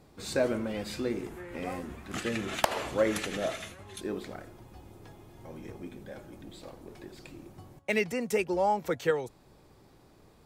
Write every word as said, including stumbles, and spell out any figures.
Seven-man sled, and the thing was raising up. It was like, oh yeah, we can definitely do something with this kid. And it didn't take long for Carol